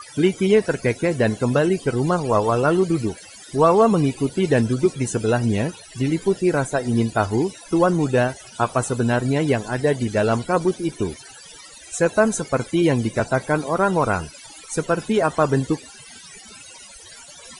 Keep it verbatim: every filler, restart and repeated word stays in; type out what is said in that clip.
Li Qiye terkekeh dan kembali ke rumah Wawa lalu duduk. Wawa mengikuti dan duduk di sebelahnya, diliputi rasa ingin tahu, "Tuan muda, apa sebenarnya yang ada di dalam kabut itu?" "Setan seperti yang dikatakan orang-orang." "Seperti apa bentuk